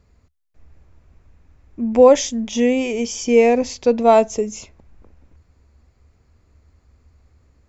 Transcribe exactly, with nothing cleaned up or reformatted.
бош джи си эр сто двадцать